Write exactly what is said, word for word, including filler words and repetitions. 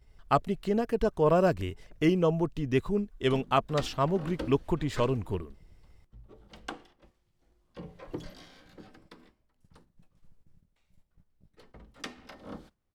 আপনি কেনাকাটা করার আগে এই নম্বরটি দেখুন এবং আপনার সামগ্রিক লক্ষ্যটি স্মরণ করুন।